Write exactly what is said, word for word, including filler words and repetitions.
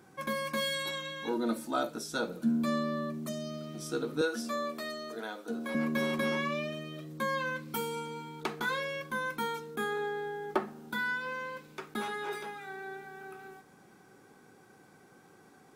Or we're going to flat the seventh. Instead of this, we're going to have this.